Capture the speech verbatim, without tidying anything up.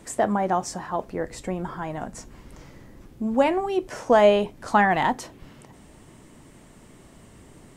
that might also help your extreme high notes. When we play clarinet,